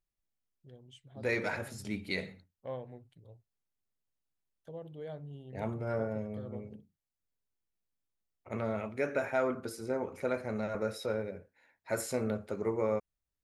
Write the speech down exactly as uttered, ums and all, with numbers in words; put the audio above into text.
يعني مش ده محدد يبقى حافز قوي. ليك يعني. اه ممكن اه. انت برضه يعني يا عم، ممكن تفكر في كده برضه. انا بجد هحاول، بس زي ما قلت لك انا بس حاسس ان التجربة